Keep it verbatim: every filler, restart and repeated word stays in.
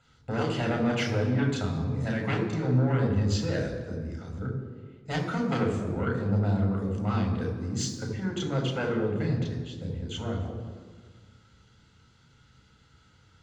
Blake had a much readier tongue and a great deal more in his head than the other, and could therefore, in the matter of mind at least, appear to much better advantage than his rival.